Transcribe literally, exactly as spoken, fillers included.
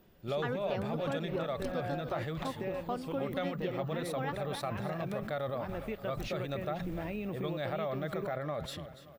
लौह अभावजनित रक्तहीनता हेउछि मोटामोटी भाବରେ ସବୁଠାରୁ ସାଧାରଣ ପ୍ରକାରର ରକ୍ତହୀନତା ଏବଂ ଏହାର ଅନେକ କାରଣ ଅଛି।